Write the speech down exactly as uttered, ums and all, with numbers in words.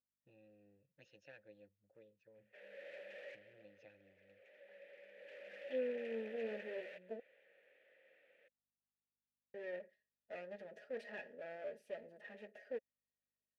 嗯，而且价格也不贵，就挺物美价廉的。嗯嗯嗯，是呃那种特产的蚬子，它是特